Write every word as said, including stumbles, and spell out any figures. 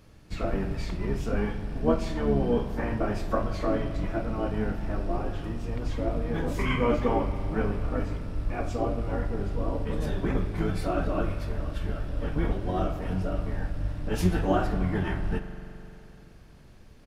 Australia this year. So what's your fan base from Australia? Do you have an idea of how large it is in Australia? Have you guys gone really crazy outside of America as well? It's a, we have a good sized audience here in Australia. Like we have a lot of fans out here. And it seems like the last couple of years they